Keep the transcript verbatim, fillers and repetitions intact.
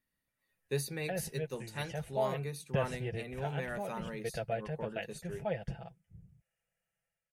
This makes it the tenth longest running annual marathon race in recorded history. Gefeuert haben.